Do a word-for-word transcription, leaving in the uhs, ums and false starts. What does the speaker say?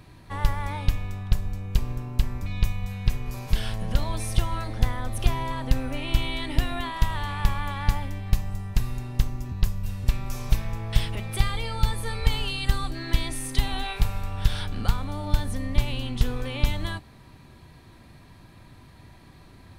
Those storm clouds gather in her eyes. Her daddy was a mean old mister. Mama was an angel in